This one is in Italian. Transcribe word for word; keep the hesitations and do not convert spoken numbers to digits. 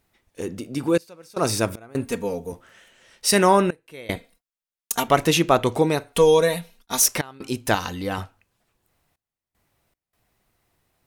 Eh, di, di questa persona si sa veramente poco, se non che ha partecipato come attore a Scam Italia.